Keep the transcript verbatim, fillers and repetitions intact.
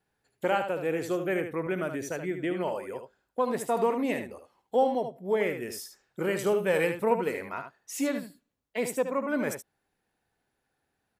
trata de resolver el problema de salir de un hoyo cuando está durmiendo. ¿Cómo puedes resolver el problema si el, este problema está